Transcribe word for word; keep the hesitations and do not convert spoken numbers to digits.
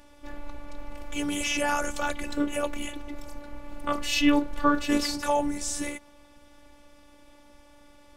Give me a shout if I can help you. Um, shield purchased. You can call me sick.